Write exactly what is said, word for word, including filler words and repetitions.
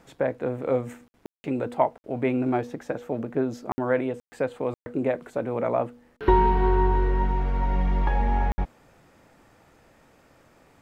aspect of, of reaching the top or being the most successful, because I'm already as successful as I can get because I do what I love.